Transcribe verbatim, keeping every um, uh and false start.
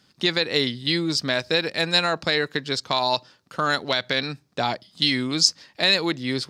give it a use method, and then our player could just call current weapon dot use, and it would use